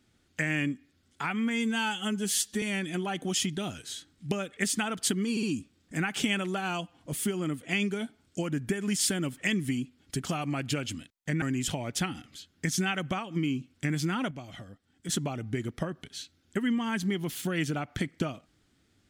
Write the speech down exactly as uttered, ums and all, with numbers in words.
And I may not understand and like what she does, but it's not up to me. And I can't allow a feeling of anger or the deadly sin of envy to cloud my judgment and during these hard times. It's not about me and it's not about her. It's about a bigger purpose. It reminds me of a phrase that I picked up